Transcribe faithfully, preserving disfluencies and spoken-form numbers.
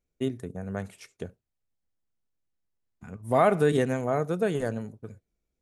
Değildi yani ben küçükken. Vardı, yine vardı da yani bu kadar.